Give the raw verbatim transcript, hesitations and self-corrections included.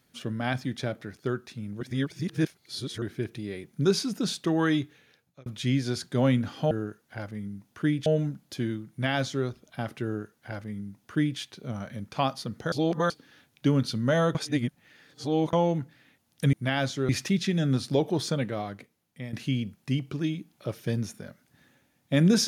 from Matthew chapter thirteen, verse fifty-eight. And this is the story of Jesus going home, having preached home to Nazareth, after having preached uh, and taught some parables, doing some miracles, slow home, and Nazareth. He's teaching in this local synagogue, and he deeply offends them. And this